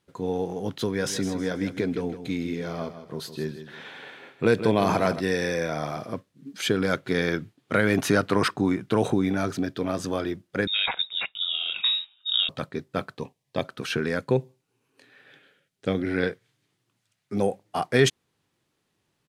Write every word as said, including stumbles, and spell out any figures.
ako otcovia, synovia, víkendovky a proste leto na hrade a všelijaké prevencia trošku, trochu inak sme to nazvali. Pred... Také, takto, takto všelijako. Takže, no a ešte